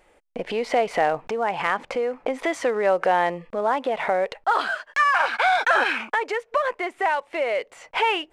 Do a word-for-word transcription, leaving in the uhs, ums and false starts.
If you say so. Do I have to? Is this a real gun? Will I get hurt? Oh! I just bought this outfit! Hey,